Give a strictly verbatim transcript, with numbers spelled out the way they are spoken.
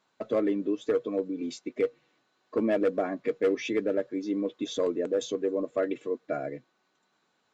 alle industrie automobilistiche come alle banche per uscire dalla crisi molti soldi adesso devono farli fruttare.